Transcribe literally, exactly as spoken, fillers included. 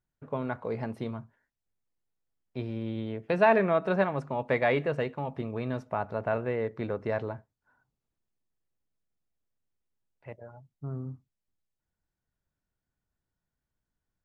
con una cobija encima. Y pues dale, nosotros éramos como pegaditos ahí como pingüinos para tratar de pilotearla. Pero... mm,